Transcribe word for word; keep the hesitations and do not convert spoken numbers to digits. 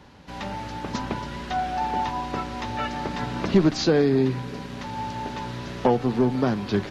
He would say all the romantic